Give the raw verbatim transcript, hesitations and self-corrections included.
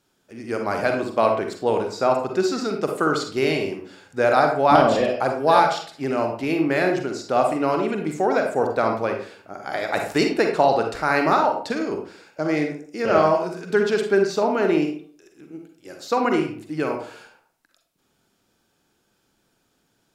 you know, my head was about to explode itself, but this isn't the first game that I've watched. Oh, yeah. I've watched, you know, game management stuff, you know, and even before that fourth down play, I, I think they called a timeout too. I mean, you yeah. know, there's just been so many, so many, you know,